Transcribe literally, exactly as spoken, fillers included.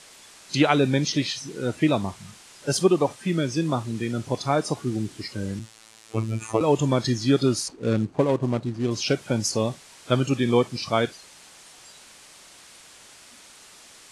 die alle menschlich äh, Fehler machen. Es würde doch viel mehr Sinn machen, denen ein Portal zur Verfügung zu stellen und ein vollautomatisiertes, äh, ein vollautomatisiertes Chatfenster, damit du den Leuten schreibst,